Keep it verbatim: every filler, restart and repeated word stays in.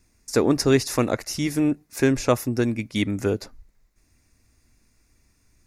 dass der Unterricht von aktiven Filmschaffenden gegeben wird.